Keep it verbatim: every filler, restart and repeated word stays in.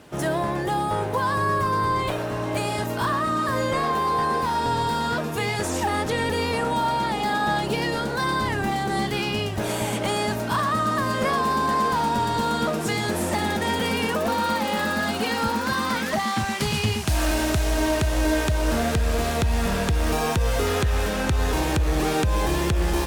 Don't know why, if our love is tragedy, why are you my remedy? If our love is insanity, why are you my clarity?